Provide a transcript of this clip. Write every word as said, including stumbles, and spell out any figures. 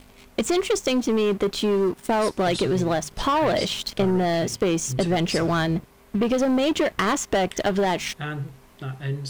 It's interesting to me that you felt like it was less polished in the space adventure one, because a major aspect of that sh and that ends